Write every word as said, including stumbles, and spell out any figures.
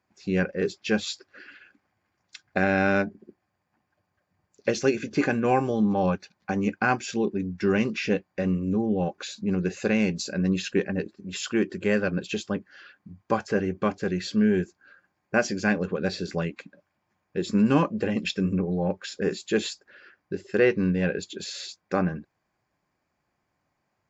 here. It's just uh, it's like if you take a normal mod and you absolutely drench it in no-lox, you know, the threads, and then you screw it and it you screw it together, and it's just like buttery, buttery smooth. That's exactly what this is like. It's not drenched in no-lox. It's just the thread in there is just stunning.